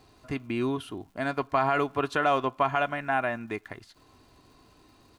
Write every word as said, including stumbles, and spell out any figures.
થી બીવું શું? એને તો પહાડ ઉપર ચડાવો તો પહાડમાં નારાયણ દેખાય છે.